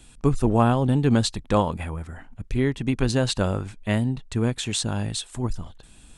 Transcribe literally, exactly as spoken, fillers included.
Both the wild and domestic dog, however, appear to be possessed of and to exercise forethought.